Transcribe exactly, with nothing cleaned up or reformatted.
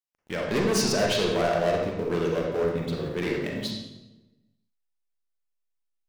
You know, I think this is actually why a lot of people really love board games over video games.